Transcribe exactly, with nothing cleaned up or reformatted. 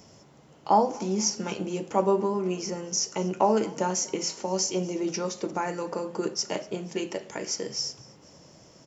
All these might be probable reasons and all it does is force individuals to buy local goods at inflated prices